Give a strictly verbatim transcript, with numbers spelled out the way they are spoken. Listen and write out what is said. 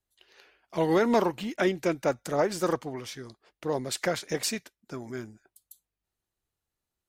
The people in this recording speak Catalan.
El govern marroquí ha intentat treballs de repoblació, però amb escàs èxit de moment.